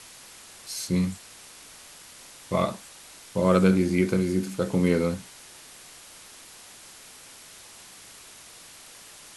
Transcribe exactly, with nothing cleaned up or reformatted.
sim. Fa- Fora da visita, a visita fica com medo, né?